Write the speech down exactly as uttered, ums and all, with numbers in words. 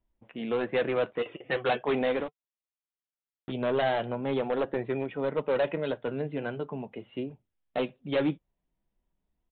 aquí lo decía arriba, tesis en blanco y negro, y no la no me llamó la atención mucho verlo, pero ahora que me la estás mencionando, como que sí. Al, ya vi